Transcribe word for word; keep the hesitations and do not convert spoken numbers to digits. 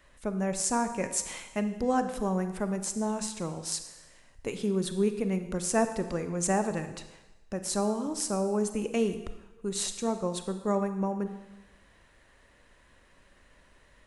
from their sockets and blood flowing from its nostrils. That he was weakening perceptibly was evident, but so also was the ape, whose struggles were growing moment.